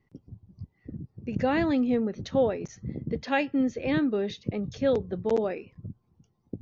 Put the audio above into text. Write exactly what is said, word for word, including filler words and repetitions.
Beguiling him with toys, the Titans ambushed and killed the boy.